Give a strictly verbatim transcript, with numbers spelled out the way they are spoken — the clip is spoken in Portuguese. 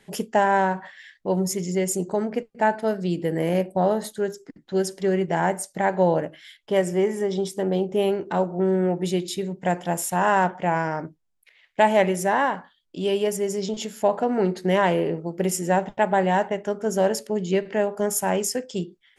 que tá, vamos dizer assim, como que tá a tua vida, né? Qual as tuas, tuas prioridades para agora? Porque às vezes a gente também tem algum objetivo para traçar, para para realizar, e aí às vezes a gente foca muito, né? Ah, eu vou precisar trabalhar até tantas horas por dia para alcançar isso aqui.